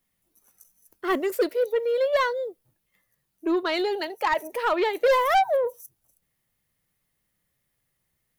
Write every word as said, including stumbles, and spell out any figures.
อ่านหนังสือพิมพ์วันนี้หรือยังดูไหมเรื่องนั้นกลายเป็นข่าวใหญ่ไปแล้ว